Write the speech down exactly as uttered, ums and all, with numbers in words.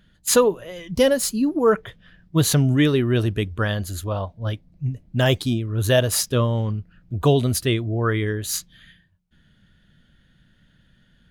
So, uh, Dennis, you work with some really, really big brands as well, like N- Nike, Rosetta Stone, Golden State Warriors.